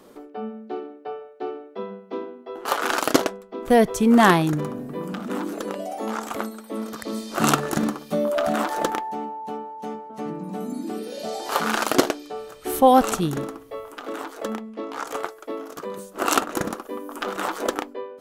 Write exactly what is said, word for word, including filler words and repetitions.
thirty-nine, forty,